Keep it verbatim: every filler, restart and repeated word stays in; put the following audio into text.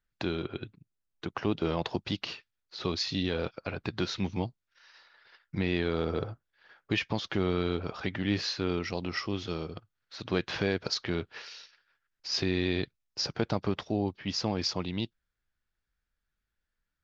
de, de Claude euh, Anthropique soit aussi euh, à la tête de ce mouvement. Mais euh, oui, je pense que réguler ce genre de choses, euh, ça doit être fait parce que c'est, ça peut être un peu trop puissant et sans limite.